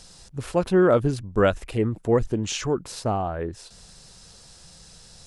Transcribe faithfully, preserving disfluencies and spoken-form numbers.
The flutter of his breath came forth in short sighs.